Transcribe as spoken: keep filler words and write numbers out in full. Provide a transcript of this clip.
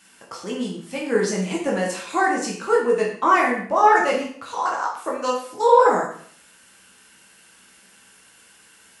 the clinging fingers and hit them as hard as he could with an iron bar that he caught up from the floor.